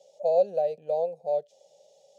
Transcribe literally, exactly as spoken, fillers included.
all like long hot